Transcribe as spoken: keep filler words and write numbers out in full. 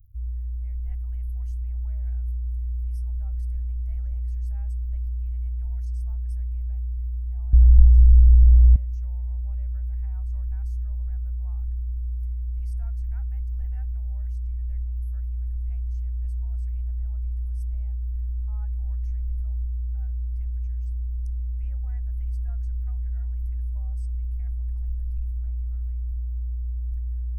They are definitely a force to be aware of. These little dogs do need daily exercise, but they can get it indoors as long as they're given, you know, a, a nice game of fetch or, or whatever in their house, or a nice stroll around the block. These dogs are not meant to live outdoors due to their need for human companionship, as well as their inability to withstand hot or extremely cold uh, temperatures. Be aware that these dogs are prone to early tooth loss, so be careful to clean their teeth regularly.